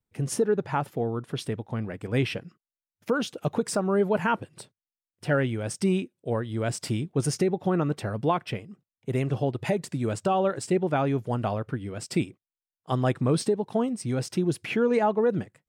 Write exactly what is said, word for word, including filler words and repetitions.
consider the path forward for stablecoin regulation. First, a quick summary of what happened. Terra U S D, or U S T, was a stablecoin on the Terra blockchain. It aimed to hold a peg to the U S dollar, a stable value of one dollar per U S T. Unlike most stablecoins, U S T was purely algorithmic.